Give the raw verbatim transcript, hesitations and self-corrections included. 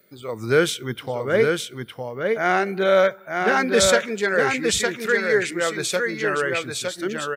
of this with Huawei, this with Huawei, and, uh, and then the second generation. Then the second three years we have the second generation systems.